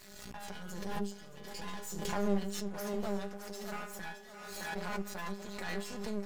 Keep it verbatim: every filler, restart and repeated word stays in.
Tausend Menschen wollen immer, dass ich was sage. Wir haben zwar richtig geile Shooting